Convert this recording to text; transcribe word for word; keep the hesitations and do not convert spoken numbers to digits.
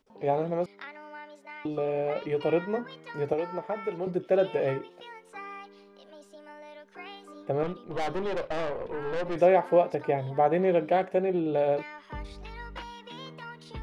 يعني إحنا مثلًا ال يطاردنا يطاردنا حد لمدة تلات دقايق. تمام، وبعدين ير آه، اللي هو بيضيّع في وقتك يعني، وبعدين يرجّعك تاني ل